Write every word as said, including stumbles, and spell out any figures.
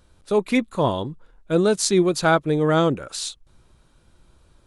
So keep calm and let's see what's happening around us.